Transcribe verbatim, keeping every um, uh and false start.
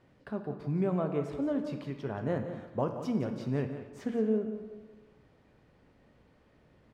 하고 분명하게 선을 지킬 줄 아는 멋진 여친을 스르르